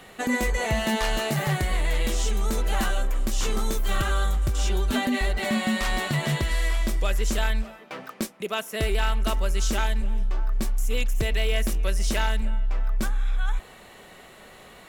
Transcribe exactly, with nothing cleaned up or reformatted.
Sugar, sugar, sugar daddy. Position, the boss say younger position. Six say the yes position.